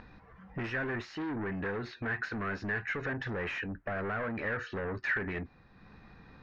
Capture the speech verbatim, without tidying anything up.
Jalousie windows maximize natural ventilation by allowing airflow through the